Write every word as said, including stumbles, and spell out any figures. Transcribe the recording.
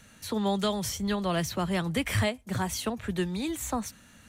son mandat en signant dans la soirée un décret graciant plus de mille cinq cents